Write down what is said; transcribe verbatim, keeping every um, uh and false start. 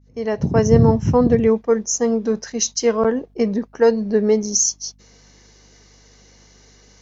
Elle est la troisième enfant de Léopold cinq d'Autriche-Tyrol et de Claude de Médicis.